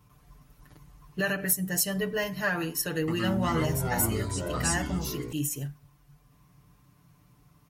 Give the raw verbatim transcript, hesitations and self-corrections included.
La representación de Blind Harry sobre William Wallace ha sido criticada como ficticia.